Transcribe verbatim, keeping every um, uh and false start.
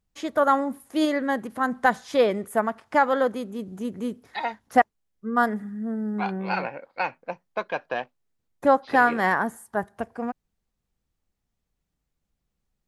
uscito da un film di fantascienza, ma che cavolo di... di, di, di- Eh, Cioè, ma... va- mm, va- va- va- tocca a te. tocca a Scegli. me, aspetta, come...